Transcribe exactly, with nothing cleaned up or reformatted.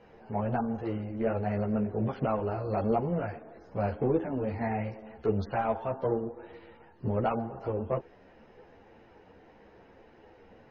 Mỗi năm thì giờ này là mình cũng bắt đầu là lạnh lắm rồi. Và cuối tháng mười hai tuần sau khóa tu mùa đông thường có